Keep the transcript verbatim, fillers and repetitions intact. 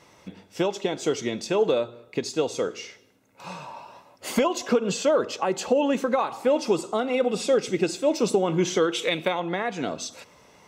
Filch can't search again. Tilda can still search. Filch couldn't search. I totally forgot. Filch was unable to search because Filch was the one who searched and found Maginos.